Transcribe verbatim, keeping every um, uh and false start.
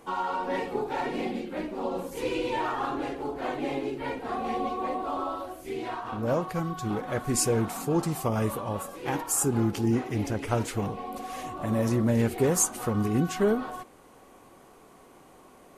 Welcome to episode forty-five of Absolutely Intercultural. And as you may have guessed from the intro,